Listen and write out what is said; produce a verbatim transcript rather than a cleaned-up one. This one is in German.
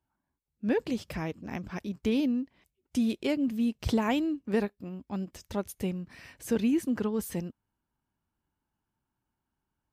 Möglichkeiten, ein paar Ideen, die irgendwie klein wirken und trotzdem so riesengroß sind.